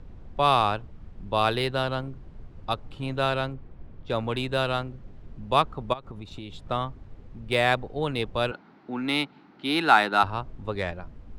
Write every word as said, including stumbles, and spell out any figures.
ਭਾਰ, ਬਾਲੇ ਦਾ ਰੰਗ, ਅੱਖੀं ਦਾ रंग, चमड़ी ਦਾ रंग, बक्ख-बक्ख विशेशतां, गैब होने पर उ'नें केह् लाए दा हा, बगैरा।